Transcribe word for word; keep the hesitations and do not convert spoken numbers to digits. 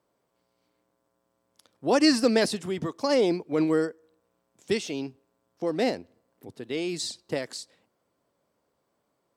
What is the message we proclaim when we're fishing for men? Well, today's text